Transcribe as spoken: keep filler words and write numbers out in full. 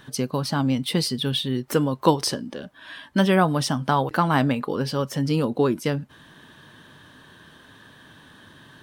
结构下面确实就是这么构成的。那就让我想到我刚来美国的时候曾经有过一件